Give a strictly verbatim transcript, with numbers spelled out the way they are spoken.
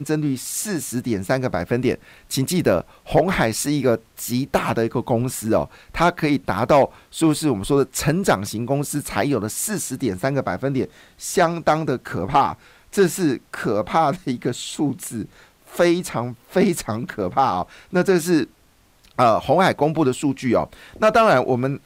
争率 四十点三 个百分点。请记得鸿海是一个极大的一个公司哦，它可以达到就是我们说的成长型公司才有的 四十点三 个百分点，相当的可怕，这是可怕的一个数字，非常非常可怕哦。那这是呃鸿海公布的数据哦。那当然我们